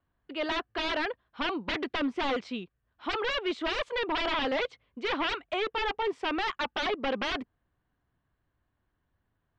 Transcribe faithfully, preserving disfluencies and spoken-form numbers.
गेलाक कारण हम बड्ड तमसायल छी। हमरा विश्वास नहि भऽ रहल अछि जे हम एहि पर अपन समय आ पाइ बर्बाद